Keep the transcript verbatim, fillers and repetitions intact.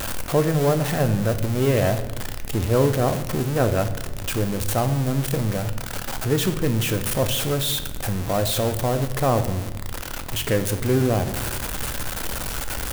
Holding one hand up in the air, he held up with the other, between the thumb and finger, a little pinch of phosphorus and bisulfide of carbon, which gave the blue light.